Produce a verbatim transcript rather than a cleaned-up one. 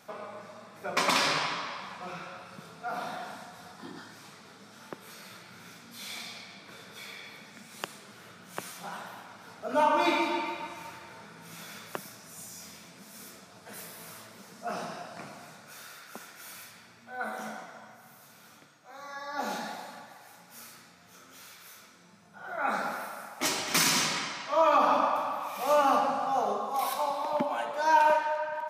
I'm not weak. Oh, oh, oh, oh, oh my God.